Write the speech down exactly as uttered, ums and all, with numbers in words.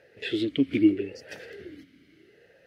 Що затоплено, блядь.